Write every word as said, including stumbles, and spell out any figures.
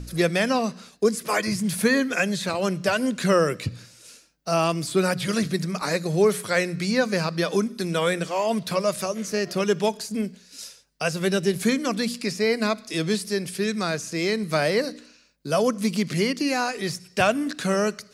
wir Männer uns mal diesen Film anschauen, Dunkirk. Ähm, so natürlich mit dem alkoholfreien Bier. Wir haben ja unten einen neuen Raum, toller Fernseher, tolle Boxen. Also wenn ihr den Film noch nicht gesehen habt, ihr müsst den Film mal sehen, weil laut Wikipedia ist Dunkirk